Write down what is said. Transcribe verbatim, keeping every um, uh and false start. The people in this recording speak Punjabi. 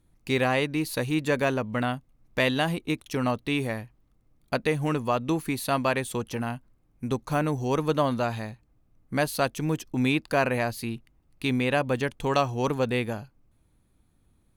ਕਿਰਾਏ ਦੀ ਸਹੀ ਜਗ੍ਹਾ ਲੱਭਣਾ ਪਹਿਲਾਂ ਹੀ ਇੱਕ ਚੁਣੌਤੀ ਹੈ, ਅਤੇ ਹੁਣ ਵਾਧੂ ਫੀਸਾਂ ਬਾਰੇ ਸੋਚਣਾ ਦੁੱਖਾਂ ਨੂੰ ਹੋਰ ਵਧਾਉਂਦਾ ਹੈ। ਮੈਂ ਸੱਚਮੁੱਚ ਉਮੀਦ ਕਰ ਰਿਹਾ ਸੀ ਕਿ ਮੇਰਾ ਬਜਟ ਥੋੜ੍ਹਾ ਹੋਰ ਵਧੇਗਾ।